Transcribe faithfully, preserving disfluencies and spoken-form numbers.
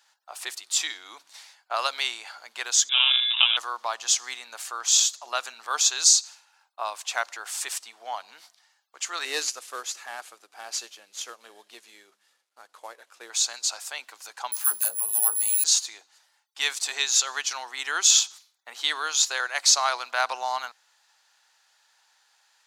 uh, fifty-two. Uh, let me get us going by just reading the first eleven verses of chapter fifty-one, which really is the first half of the passage and certainly will give you uh, quite a clear sense, I think, of the comfort that the Lord means to give to his original readers and hearers there in exile in Babylon. And